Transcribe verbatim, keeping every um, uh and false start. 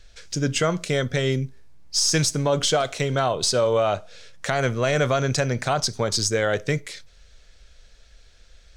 to the Trump campaign since the mugshot came out. So uh, kind of land of unintended consequences there. I think